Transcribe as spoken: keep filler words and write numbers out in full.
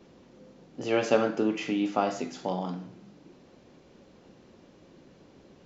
zero seven two three five six four one